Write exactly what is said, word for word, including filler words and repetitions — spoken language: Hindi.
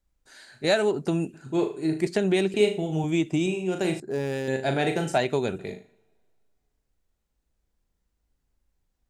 यार वो तुम, वो क्रिश्चियन बेल की एक वो मूवी थी, वो था अमेरिकन साइको करके।